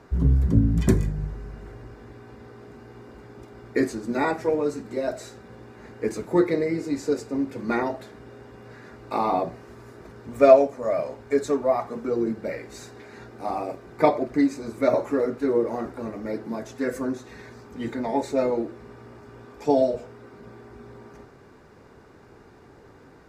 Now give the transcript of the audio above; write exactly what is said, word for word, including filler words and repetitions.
It's as natural as it gets. It's a quick and easy system to mount. Uh, Velcro. It's a rockabilly base. A uh, couple pieces Velcro to it aren't going to make much difference. You can also pull